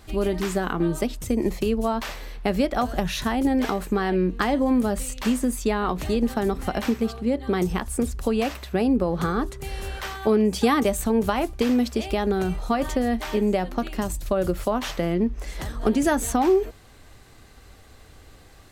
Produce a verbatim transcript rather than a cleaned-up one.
wurde dieser am sechzehnten Februar. Er wird auch erscheinen auf meinem Album, was dieses Jahr auf jeden Fall noch veröffentlicht wird, mein Herzensprojekt Rainbow Heart. Und ja, der Song Vibe, den möchte ich gerne heute in der Podcast-Folge vorstellen. Und dieser Song